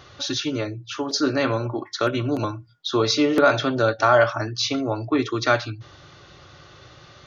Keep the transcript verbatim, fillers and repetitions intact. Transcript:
十七年出自内蒙古哲里木盟索西日干村的达尔罕亲王贵族家庭。